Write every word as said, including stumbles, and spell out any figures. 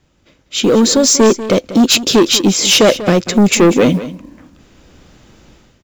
She also said that each cage is shared by two children.